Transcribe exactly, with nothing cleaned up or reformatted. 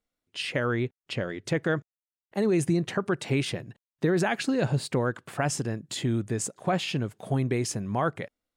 cherry, cherry ticker. Anyways, the interpretation. There is actually a historic precedent to this question of Coinbase and market.